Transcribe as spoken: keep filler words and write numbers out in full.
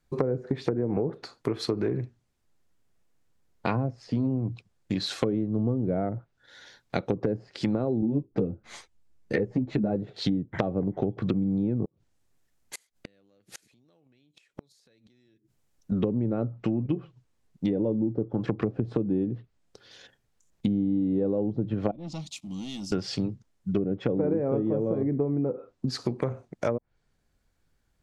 Parece que estaria morto, o professor dele. Ah, sim, isso foi no mangá. Acontece que na luta, essa entidade que tava no corpo do menino, ela finalmente consegue dominar tudo e ela luta contra o professor dele. E ela usa de várias artimanhas, assim, durante a luta. Pera aí, ela e consegue ela... dominar... Desculpa, ela